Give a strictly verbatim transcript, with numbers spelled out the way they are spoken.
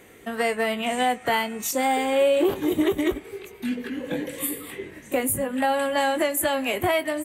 Về về nghĩa là tàn cháy. Càng sớm lâu lâu thêm sâu nghe thấy tâm